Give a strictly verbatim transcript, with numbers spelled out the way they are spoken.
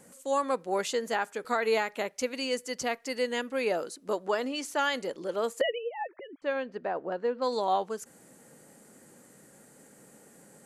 perform abortions after cardiac activity is detected in embryos, but when he signed it, Little said he had concerns about whether the law was